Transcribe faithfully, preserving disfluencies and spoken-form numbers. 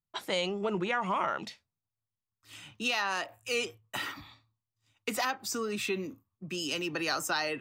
nothing when we are harmed. Yeah, it it's absolutely shouldn't be anybody outside